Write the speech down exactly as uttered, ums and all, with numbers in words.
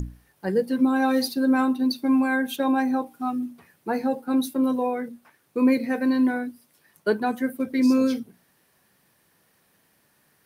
I lifted my eyes to the mountains, from where shall my help come? My help comes from the Lord, who made heaven and earth. Let not your foot be moved.